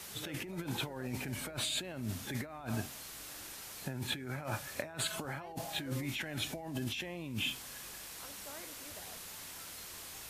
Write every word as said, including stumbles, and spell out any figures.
Let's take inventory and confess sin to God and to uh, ask for help to be transformed and changed.